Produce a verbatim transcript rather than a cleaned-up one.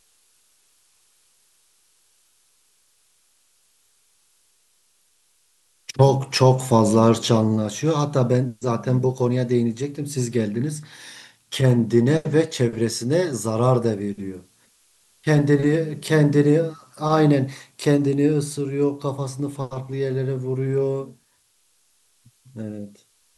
Çok çok fazla hırçınlaşıyor. Hatta ben zaten bu konuya değinecektim. Siz geldiniz. Kendine ve çevresine zarar da veriyor. Kendini kendini aynen kendini ısırıyor, kafasını farklı yerlere vuruyor. Evet.